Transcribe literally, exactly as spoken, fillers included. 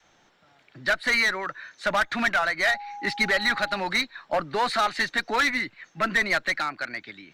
जब से ये रोड सबाठू में डाला गया है इसकी वैल्यू खत्म होगी और दो साल से इस पे कोई भी बंदे नहीं आते काम करने के लिए।